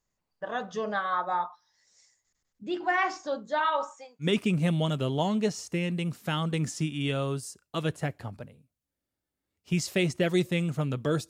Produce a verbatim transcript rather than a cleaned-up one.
ragionava. Di questo già ho sentito. Making him one of the longest standing founding C E Os of a tech company. He's faced everything from the burst